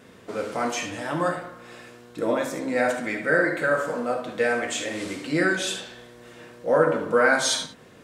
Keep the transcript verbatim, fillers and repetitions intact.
With a punch and hammer, the only thing you have to be very careful not to damage any of the gears or the brass.